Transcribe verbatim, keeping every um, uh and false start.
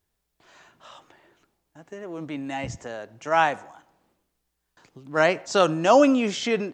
Oh, man. Not that it wouldn't be nice to drive one, right? So knowing you shouldn't